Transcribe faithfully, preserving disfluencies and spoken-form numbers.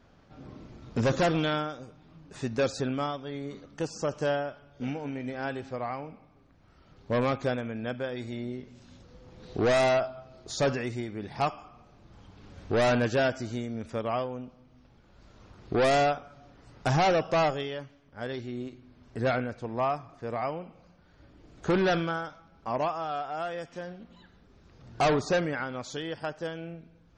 ذكرنا في الدرس الماضي قصة مؤمن آل فرعون وما كان من نبأه وصدعه بالحق ونجاته من فرعون، وهذا الطاغية عليه لعنة الله فرعون كلما رأى آية أو سمع نصيحة